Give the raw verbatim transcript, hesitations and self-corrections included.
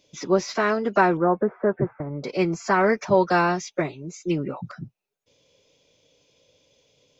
It was found by Robert Surfeson in Saratoga Springs, New York.